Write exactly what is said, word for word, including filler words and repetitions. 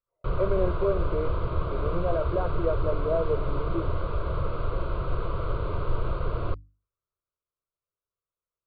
Temen el puente que ilumina la plácida claridad del Quilindú.